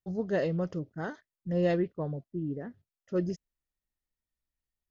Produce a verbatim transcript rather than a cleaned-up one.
Okuvuga emmotoka n'eyabika omupiira togi